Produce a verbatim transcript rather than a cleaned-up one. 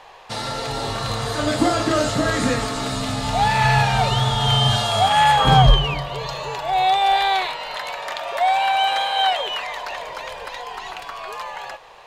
And the crowd goes crazy.